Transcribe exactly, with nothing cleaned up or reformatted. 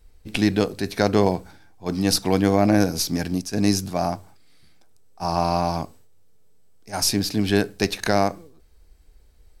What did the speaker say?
do, teďka do hodně skloňované směrnice N I S dva a já si myslím, že teďka